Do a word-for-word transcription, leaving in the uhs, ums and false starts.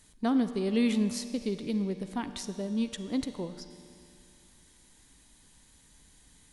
None of the illusions fitted in with the facts of their mutual intercourse.